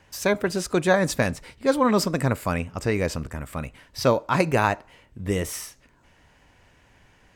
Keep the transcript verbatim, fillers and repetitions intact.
San Francisco Giants fans, you guys want to know something kind of funny? I'll tell you guys something kind of funny. So I got this